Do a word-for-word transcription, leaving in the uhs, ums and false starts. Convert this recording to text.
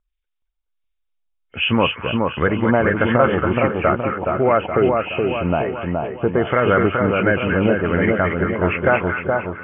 Шмотка. В оригинале эта фраза звучит так: «Who are tonight?» С этой фразы обычно начинают занятия в американских кружках.